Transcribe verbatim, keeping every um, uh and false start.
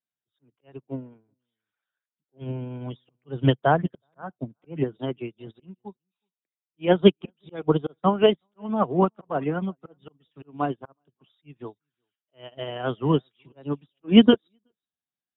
cemitério com, com estruturas metálicas, tá? Com telhas, né, de, de zinco. E as equipes de arborização já estão na rua trabalhando para desobstruir o mais rápido possível é, é, as ruas que estiverem obstruídas.